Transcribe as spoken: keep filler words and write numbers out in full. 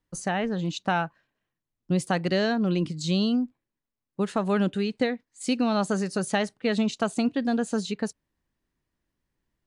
sociais, a gente está no Instagram, no LinkedIn, por favor, no Twitter. Sigam as nossas redes sociais, porque a gente está sempre dando essas dicas